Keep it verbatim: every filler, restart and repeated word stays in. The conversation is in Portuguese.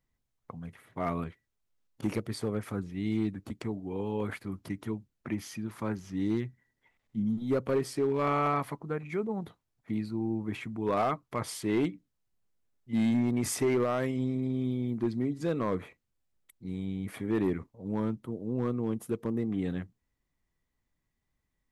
como é que fala? O que que a pessoa vai fazer, do que que eu gosto, o que que eu preciso fazer. E apareceu a faculdade de odonto. Fiz o vestibular, passei e iniciei lá em dois mil e dezenove, em fevereiro, um ano, um ano antes da pandemia, né?